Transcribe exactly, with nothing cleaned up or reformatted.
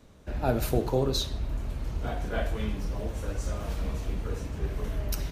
Over four quarters. Back-to-back wins, that's uh, must be impressive too.